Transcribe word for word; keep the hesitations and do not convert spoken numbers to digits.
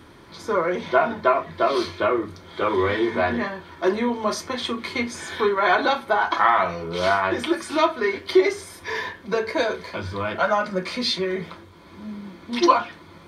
Sorry. Don't, don't, don't, don't, don't worry about it. Yeah. And you're my special kiss for Ray. I love that. Oh, right. This looks lovely. Kiss the cook. That's right. And I'm going to kiss you. Mwah.